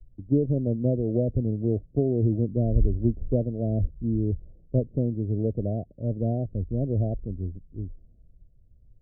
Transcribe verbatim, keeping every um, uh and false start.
give him another weapon in Will Fuller, who went down, I think it was week seven last year. That changes the look of the offense. DeAndre Hopkins is, is